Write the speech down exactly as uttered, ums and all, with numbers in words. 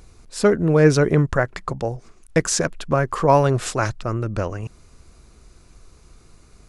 Certain ways are impracticable, except by crawling flat on the belly.